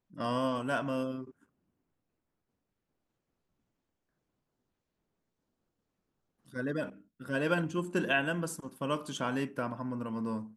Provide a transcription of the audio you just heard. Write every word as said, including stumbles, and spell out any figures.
اه لا ما. غالبا غالبا شفت الاعلان بس ما اتفرجتش عليه بتاع محمد رمضان.